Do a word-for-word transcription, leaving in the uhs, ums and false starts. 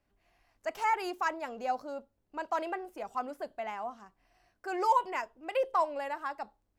จะแค่รีฟันอย่างเดียวคือมันตอนนี้มันเสียความรู้สึกไปแล้วอะค่ะคือรูปเนี่ยไม่ได้ตรงเลยนะคะกับ